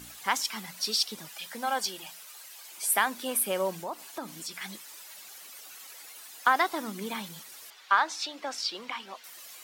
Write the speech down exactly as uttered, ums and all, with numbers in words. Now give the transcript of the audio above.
確かな知識とテクノロジーで資産形成をもっと身近に。あなたの未来に安心と信頼を。